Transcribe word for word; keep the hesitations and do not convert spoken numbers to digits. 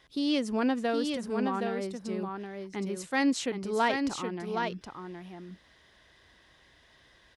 He is one of those he to whom honor is due, and his friends should delight to honor him.